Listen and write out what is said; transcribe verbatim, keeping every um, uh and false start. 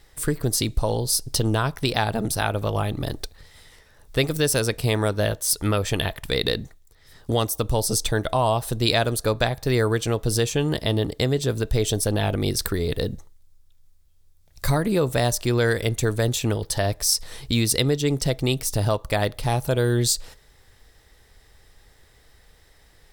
frequency pulse to knock the atoms out of alignment. Think of this as a camera that's motion activated. Once the pulse is turned off, the atoms go back to the original position and an image of the patient's anatomy is created. Cardiovascular interventional techs use imaging techniques to help guide catheters,